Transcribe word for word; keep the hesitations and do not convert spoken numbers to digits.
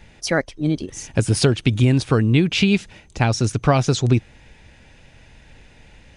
to our communities. As the search begins for a new chief, Tao says the process will be